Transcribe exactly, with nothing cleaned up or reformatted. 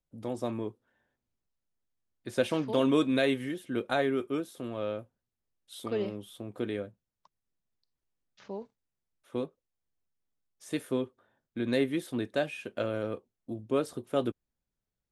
dans un mot. Et sachant que dans le Faux. mot naevus, le A et le E sont, euh, Collé. sont, sont collés, ouais. Faux. Faux? C'est faux. Le naevus sont des taches euh, ou bosses recouvertes de